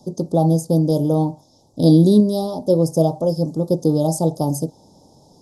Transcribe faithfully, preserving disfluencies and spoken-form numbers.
Si tu plan es venderlo en línea, te gustaría, por ejemplo, que tuvieras alcance